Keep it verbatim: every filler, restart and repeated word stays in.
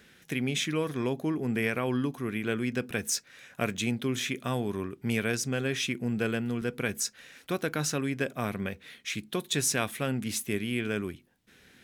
trimișilor locul unde erau lucrurile lui de preț, argintul și aurul, mirezmele și undelemnul de preț, toată casa lui de arme și tot ce se afla în vistieriile lui.